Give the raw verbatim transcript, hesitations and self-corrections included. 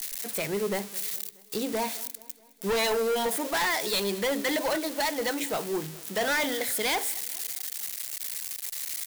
بتعمله ده ايه ده؟ ومفروض بقى يعني ده ده اللي بقولك بقى ان ده مش مقبول، ده نوع الاختلاف